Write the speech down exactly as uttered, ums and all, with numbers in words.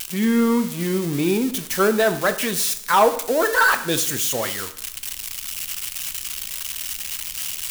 Do you mean to turn them wretches out or not, Mister Sawyer?